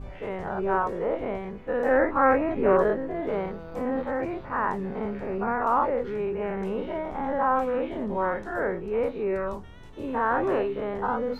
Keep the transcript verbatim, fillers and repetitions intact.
of the opposition to the third-party appeal decision in the Turkish Patent and Trademark Office Re-examination and Evaluation Board heard the issue. The evaluation of the